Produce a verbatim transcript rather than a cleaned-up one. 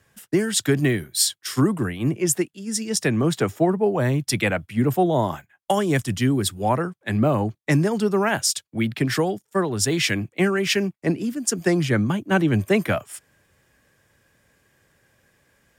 There's good news. TruGreen is the easiest and most affordable way to get a beautiful lawn. All you have to do is water and mow, and they'll do the rest. Weed control, fertilization, aeration, and even some things you might not even think of.